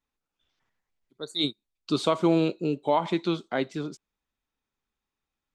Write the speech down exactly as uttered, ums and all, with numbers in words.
Tipo assim, tu sofre um, um corte e tu, aí tu